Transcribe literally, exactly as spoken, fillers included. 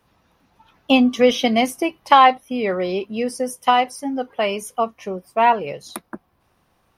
Intrusionistic type theory uses types in the place of truth values.